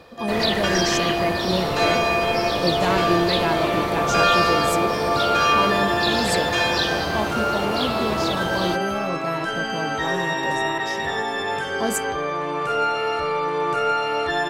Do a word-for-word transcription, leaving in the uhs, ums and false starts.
A legerősebbeknek egy Darwin megállapítását idézik, hanem azok, akik a leggyorsabban reagáltak a változásra. Az